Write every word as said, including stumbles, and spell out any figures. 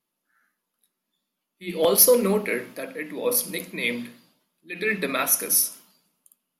He also noted that it was nicknamed "Little Damascus".